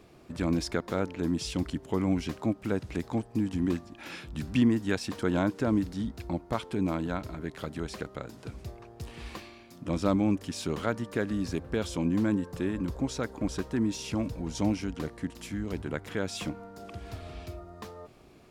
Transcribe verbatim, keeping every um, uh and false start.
En escapade, l'émission qui prolonge et complète les contenus du, médi- du bimédia citoyen Intermédi en partenariat avec Radio Escapade. Dans un monde qui se radicalise et perd son humanité, nous consacrons cette émission aux enjeux de la culture et de la création.